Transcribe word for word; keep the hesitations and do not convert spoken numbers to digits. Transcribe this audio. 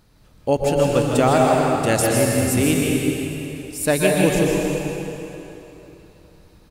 Option number चार jasmine हसीन। Second question,